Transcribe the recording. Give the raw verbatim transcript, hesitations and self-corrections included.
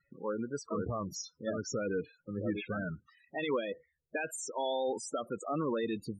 or in the Discord. I'm pumped. Yeah. I'm excited. I'm a huge fan. Anyway, that's all stuff that's unrelated to